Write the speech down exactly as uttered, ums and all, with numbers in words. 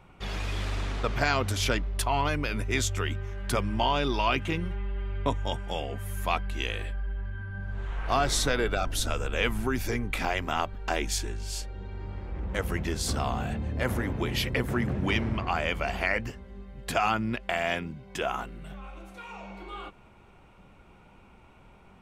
The power to shape time and history to my liking? Oh, fuck yeah. I set it up so that everything came up aces. Every desire, every wish, every whim I ever had, done and done.